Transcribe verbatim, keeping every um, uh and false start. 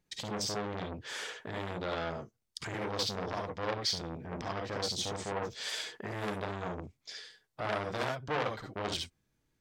counseling, and, and uh, I got to listen to a lot of books and, and podcasts and so forth. And um, uh, that book was